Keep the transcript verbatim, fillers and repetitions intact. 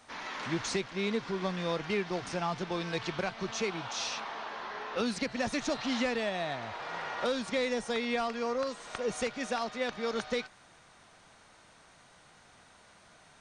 Yüksekliğini kullanıyor bir doksan altı boyundaki Brakočević. Özge plase çok iyi yere. Özge ile sayıyı alıyoruz. sekiz altı yapıyoruz. Tek